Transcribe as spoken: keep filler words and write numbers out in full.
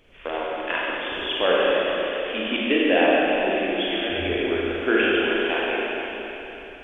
from Athens to Sparta. He, he did that because he was trying to get where the Persians were attacking.